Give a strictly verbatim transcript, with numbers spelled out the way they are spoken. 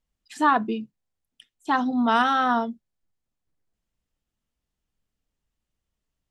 sabe? Se arrumar.